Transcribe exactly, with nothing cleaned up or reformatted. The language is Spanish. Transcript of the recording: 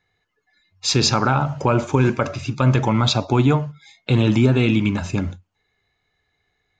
Se sabrá cuál fue el participante con más apoyo en el día de eliminación.